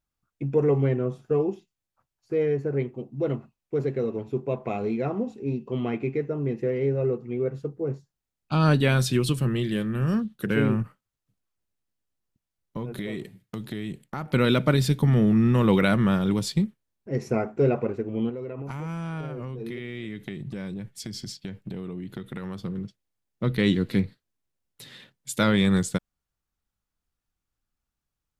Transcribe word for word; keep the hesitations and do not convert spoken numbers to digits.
Y por lo menos Rose se, se reenco- bueno, pues se quedó con su papá, digamos, y con Mikey que también se había ido al otro universo, pues Ah, ya, se llevó su familia, ¿no? sí, Creo. Ok, exacto. ok. Ah, pero él aparece como un holograma, algo así. Exacto, él aparece como un holograma pues, para Ah, ok, despedirse. ok, ya, ya. Sí, sí, sí, ya, ya lo ubico, creo, más o menos. Ok, ok. Está bien, está